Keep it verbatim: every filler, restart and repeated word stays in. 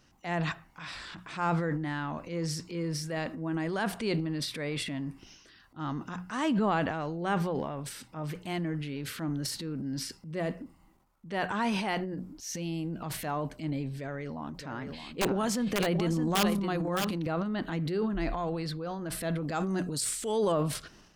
at Harvard now is is that when I left the administration, um, I, I got a level of of energy from the students that that I hadn't seen or felt in a very long time. Very long time. It wasn't that it I didn't love I didn't my work love in government. I do, and I always will. And the federal government was full of